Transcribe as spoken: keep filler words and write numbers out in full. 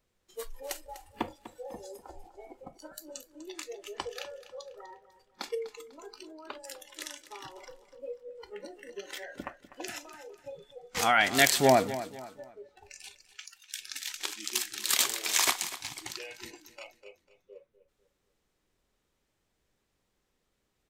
All right, next one.